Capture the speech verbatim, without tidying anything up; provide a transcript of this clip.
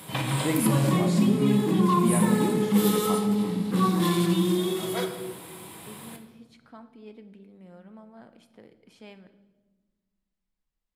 Hiç kamp yeri bilmiyorum ama işte şey mi?